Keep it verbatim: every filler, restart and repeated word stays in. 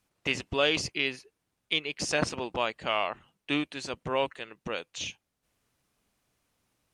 This place is inaccessible by car due to the broken bridge.